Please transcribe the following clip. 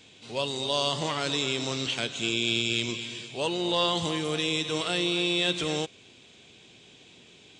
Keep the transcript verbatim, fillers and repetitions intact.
والله عليم حكيم. والله يريد أن يتوب